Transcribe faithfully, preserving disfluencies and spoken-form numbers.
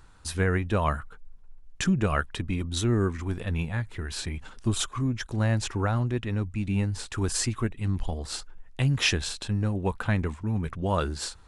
It's very dark, too dark to be observed with any accuracy, though Scrooge glanced round it in obedience to a secret impulse, anxious to know what kind of room it was.